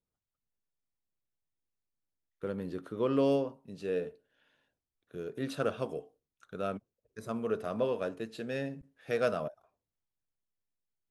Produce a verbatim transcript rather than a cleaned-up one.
그러면 이제 그걸로 이제 그 일 차를 하고 그다음에 해산물을 다 먹어갈 때쯤에 회가 나와요.